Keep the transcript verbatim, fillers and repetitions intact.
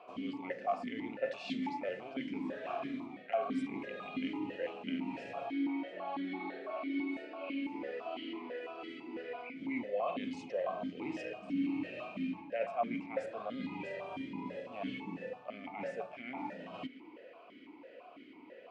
use my costume and shoes and because I was thinking we wanted strong voices. That's how we cast the movie. Yeah. Uh, I said, Pat,